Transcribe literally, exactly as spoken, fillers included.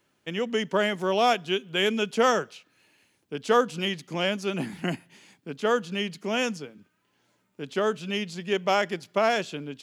And you'll be praying for a lot in the church. The church needs cleansing. The church needs cleansing. The church needs to get back its passion. The